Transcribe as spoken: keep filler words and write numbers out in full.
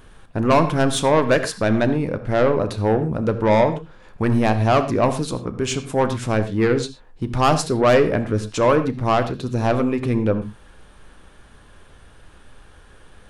And long time sore vexed by many a peril at home and abroad, when he had held the office of a bishop forty-five years, he passed away and with joy departed to the heavenly kingdom.